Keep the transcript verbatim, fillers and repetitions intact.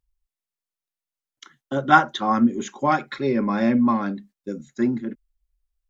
At that time it was quite clear in my own mind that the thing had